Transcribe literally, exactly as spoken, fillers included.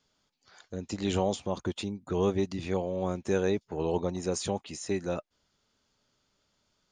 L'intelligence marketing revêt différents intérêts pour l'organisation qui sait la.